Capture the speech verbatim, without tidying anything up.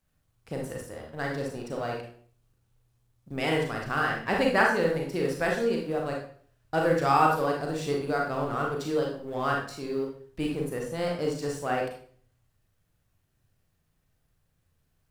consistent, and I just need to like manage my time. I think that's the other thing too, especially if you have like other jobs or like other shit you got going on, but you like want to be consistent, is just like